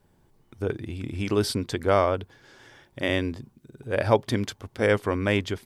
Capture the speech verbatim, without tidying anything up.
that he, he listened to God, and that helped him to prepare for a major